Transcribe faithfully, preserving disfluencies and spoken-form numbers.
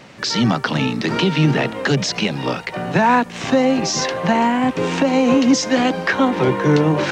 Eczema Clean to give you that good skin look. That face, that face, that cover girl